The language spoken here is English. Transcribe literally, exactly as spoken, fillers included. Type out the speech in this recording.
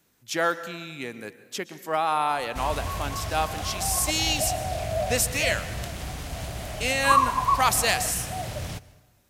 jerky and the chicken fry and all that fun stuff. And she sees this deer in process.